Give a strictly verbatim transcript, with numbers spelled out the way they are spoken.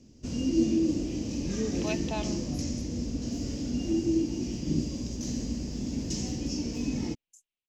Puede estar.